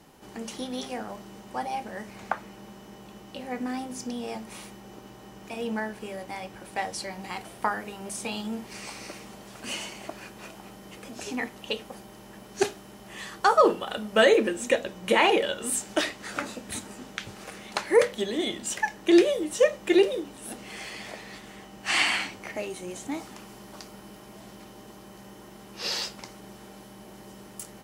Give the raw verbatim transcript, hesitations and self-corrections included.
on T V or whatever, it reminds me of Eddie Murphy, the Nutty Professor, and that farting scene at the dinner table. Oh, my baby's got gas. Hercules, Hercules, Hercules. Crazy, isn't it?